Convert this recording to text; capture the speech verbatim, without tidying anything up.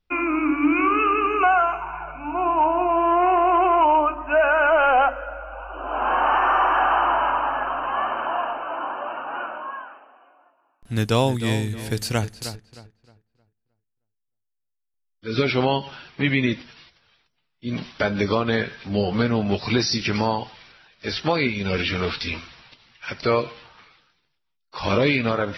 ندای فطرت. لذا شما میبینید این بندگان مؤمن و مخلصی که ما اسمای اینا رو شنفتیم، حتی کارای اینا رو